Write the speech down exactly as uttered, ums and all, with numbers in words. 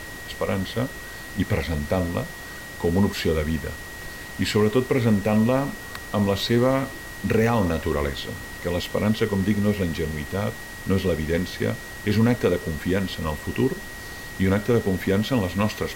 esperança i presentant-la com una opció de vida. I sobretot presentant-la amb la seva real naturalesa, que l'esperança, com dic, no és la ingenuïtat, no és l'evidència, és un acte de confiança en el futur i un acte de confiança en les nostres